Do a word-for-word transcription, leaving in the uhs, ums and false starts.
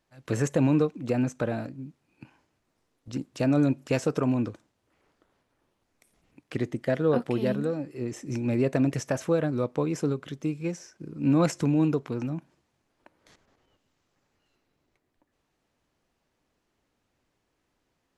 Pues este mundo ya no es para, ya ya no lo- ya es otro mundo. Criticarlo, Ok, apoyarlo, es, inmediatamente estás fuera, lo apoyes o lo critiques, no es tu mundo, pues, ¿no?